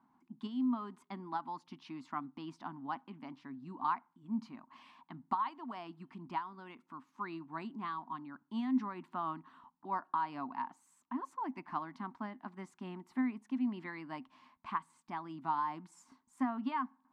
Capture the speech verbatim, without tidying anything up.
game modes and levels to choose from based on what adventure you are into. And by the way, you can download it for free right now on your Android phone or iOS. I also like the color template of this game. It's very, it's giving me very like pastel-y vibes. So yeah,